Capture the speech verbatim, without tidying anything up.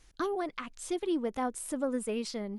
I want activity without civilization.